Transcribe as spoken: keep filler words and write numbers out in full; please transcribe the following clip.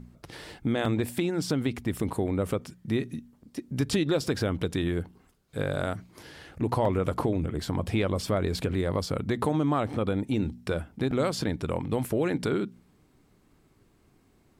Men det finns en viktig funktion därför att det, det tydligaste exemplet är ju eh, lokalredaktioner, liksom, att hela Sverige ska leva så här. Det kommer marknaden inte, det löser inte dem. De får inte ut